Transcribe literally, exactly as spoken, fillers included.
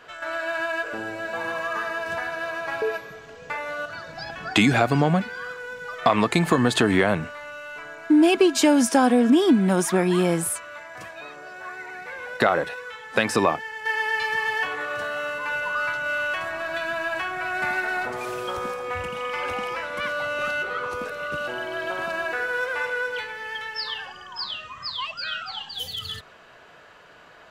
Do you have a moment? I'm looking for Mister Yuan. Maybe Joe's daughter Lin knows where he is. Got it. Thanks a lot.